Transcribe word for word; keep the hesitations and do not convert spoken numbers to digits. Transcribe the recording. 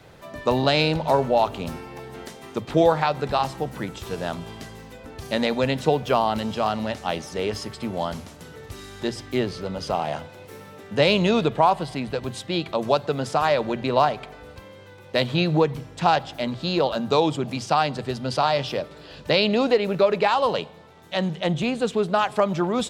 The lame are walking. The poor have the gospel preached to them. And they went and told John, and John went, Isaiah sixty-one, this is the Messiah. They knew the prophecies that would speak of what the Messiah would be like, that he would touch and heal, and those would be signs of his messiahship. They knew that he would go to Galilee. And, and Jesus was not from Jerusalem.